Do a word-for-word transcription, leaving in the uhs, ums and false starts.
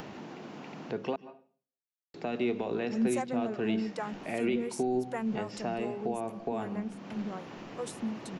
The class study about Leslie Charteris, Eric Koo, and Sai Hua Kwan.